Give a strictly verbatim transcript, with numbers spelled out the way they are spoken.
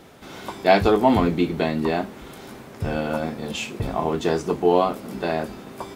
De általában van valami big bandje, és ahol jazz dobol, de